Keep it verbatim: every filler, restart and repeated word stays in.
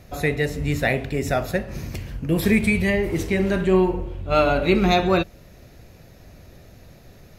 से जैसे जी साइड के हिसाब से। दूसरी चीज़ है इसके अंदर जो रिम है वो